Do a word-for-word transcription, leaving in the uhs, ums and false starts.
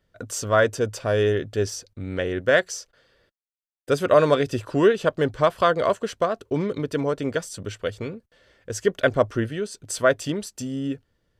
zweite Teil des Mailbags. Das wird auch nochmal richtig cool. Ich habe mir ein paar Fragen aufgespart, um mit dem heutigen Gast zu besprechen. Es gibt ein paar Previews, zwei Teams, die